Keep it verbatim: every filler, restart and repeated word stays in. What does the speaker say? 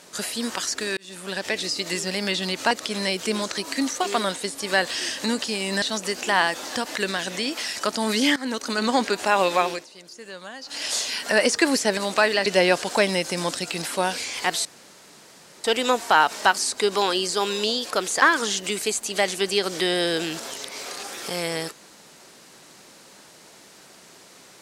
Film parce que, je vous le répète, je suis désolée, mais je n'ai pas qu'il n'a été montré qu'une fois pendant le festival. Nous qui avons la chance d'être là top le mardi, quand on vient à un autre moment, on ne peut pas revoir votre film, c'est dommage. Euh, est-ce que vous savez, ils n'ont pas eu la d'ailleurs, pourquoi il n'a été montré qu'une fois? Absolument pas, parce que bon, ils ont mis comme ça, large du festival, je veux dire, de... Euh,